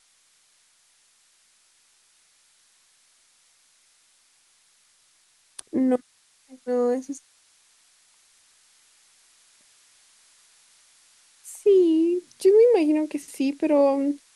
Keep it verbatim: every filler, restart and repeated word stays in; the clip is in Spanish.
No, no, eso es- sí, yo me imagino que sí, pero